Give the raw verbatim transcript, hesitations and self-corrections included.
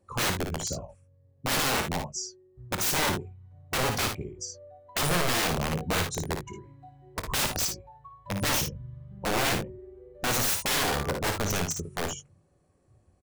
Cole to himself. Not at once, but slowly, over decades. Every landline marks a victory, a prophecy, a vision, a warning. There's a spiral that represents the first